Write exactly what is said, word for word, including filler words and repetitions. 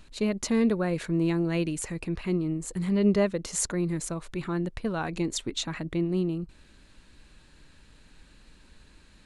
She had turned away from the young ladies, her companions, and had endeavoured to screen herself behind the pillar against which I had been leaning.